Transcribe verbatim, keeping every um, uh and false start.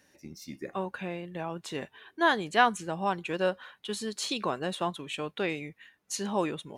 进气这样。 OK， 了解。那你这样子的话，你觉得就是企管在双主修对于之后有什么